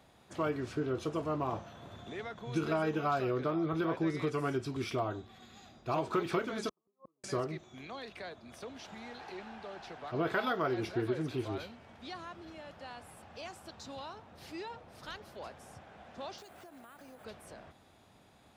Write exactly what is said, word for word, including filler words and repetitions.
zwei geführt hat, statt auf einmal drei drei. Und dann hat Leverkusen kurz am Ende zugeschlagen. Darauf könnte ich heute ein bisschen sagen. Es gibt Neuigkeiten zum Spiel im Deutsche Bank. Aber kein langweiliges Spiel, definitiv nicht. Wir haben hier das erste Tor für Frankfurt. Torschütze Mario Götze.